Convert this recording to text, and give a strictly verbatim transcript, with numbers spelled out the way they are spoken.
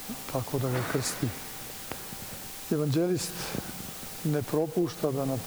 tako da ga krsti. Evanđelist ne propušta da na